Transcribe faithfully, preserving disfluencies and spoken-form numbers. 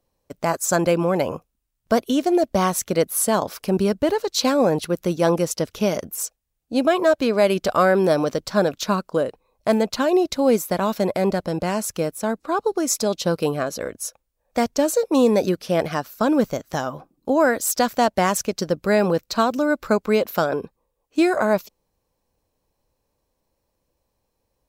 that Sunday morning. But even the basket itself can be a bit of a challenge with the youngest of kids. You might not be ready to arm them with a ton of chocolate, and the tiny toys that often end up in baskets are probably still choking hazards. That doesn't mean that you can't have fun with it, though, or stuff that basket to the brim with toddler-appropriate fun. Here are a few